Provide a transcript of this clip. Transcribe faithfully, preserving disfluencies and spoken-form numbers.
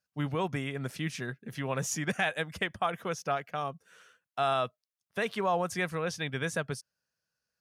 we will be in the future. If you want to see that, m k podquest dot com. Uh, thank you all once again for listening to this episode.